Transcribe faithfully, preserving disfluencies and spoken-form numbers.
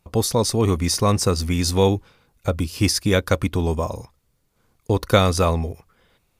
poslal svojho vyslanca s výzvou, aby Chiskija kapituloval. Odkázal mu: